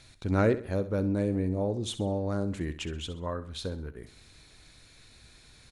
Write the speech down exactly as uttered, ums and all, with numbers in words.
Tonight have been naming all the small land features of our vicinity.